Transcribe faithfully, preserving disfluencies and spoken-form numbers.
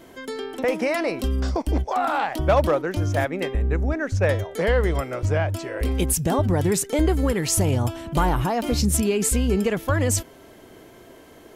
Hey, Kenny. What? Bell Brothers is having an end of winter sale. Everyone knows that, Jerry. It's Bell Brothers end of winter sale. Buy a high efficiency A C and get a furnace